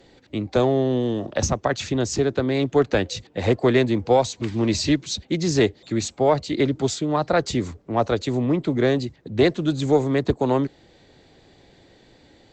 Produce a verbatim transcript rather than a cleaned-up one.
Então, essa parte financeira também é importante, é recolhendo impostos para os municípios e dizer que o esporte ele possui um atrativo, um atrativo muito grande dentro do desenvolvimento econômico.